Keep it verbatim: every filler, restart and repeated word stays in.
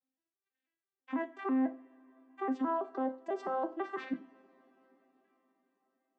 ถ้าชอบก็จะชอบนะคะ